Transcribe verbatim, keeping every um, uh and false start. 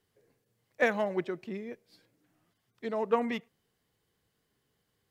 at home with your kids. You know, don't be